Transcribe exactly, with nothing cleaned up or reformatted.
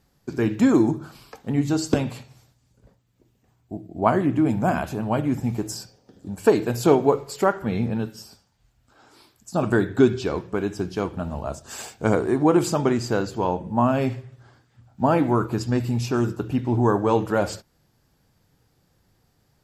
that they do, and you just think, why are you doing that? And why do you think it's in faith? And so what struck me, and it's it's not a very good joke, but it's a joke nonetheless. Uh, what if somebody says, well, my my work is making sure that the people who are well-dressed